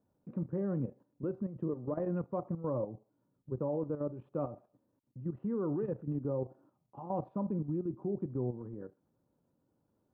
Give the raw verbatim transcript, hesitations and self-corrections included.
comparing it, listening to it right in a fucking row with all of their other stuff, you hear a riff and you go, oh, something really cool could go over here.